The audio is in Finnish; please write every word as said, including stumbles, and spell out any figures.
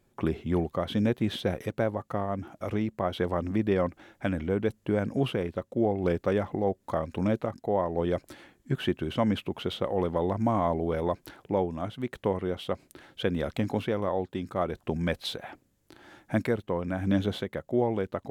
Oakley julkaisi netissä epävakaan, riipaisevan videon hänen löydettyään useita kuolleita ja loukkaantuneita koaloja yksityisomistuksessa olevalla maa-alueella Lounais-Victoriassa sen jälkeen, kun siellä oltiin kaadettu metsää. Hän kertoi nähneensä sekä kuolleita